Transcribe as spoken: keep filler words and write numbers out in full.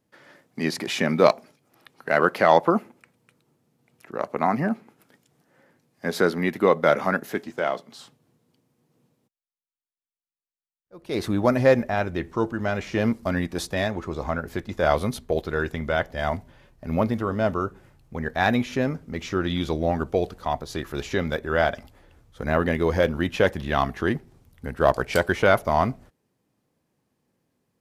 These get shimmed up. Grab our caliper, drop it on here, and it says we need to go about one hundred fifty thousandths. Okay, so we went ahead and added the appropriate amount of shim underneath the stand, which was one hundred fifty thousandths, bolted everything back down. And one thing to remember, when you're adding shim, make sure to use a longer bolt to compensate for the shim that you're adding. So now we're going to go ahead and recheck the geometry. We're going to drop our checker shaft on.